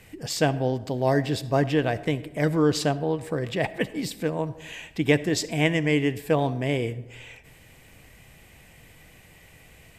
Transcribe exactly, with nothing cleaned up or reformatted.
assembled the largest budget, I think, ever assembled for a Japanese film to get this animated film made.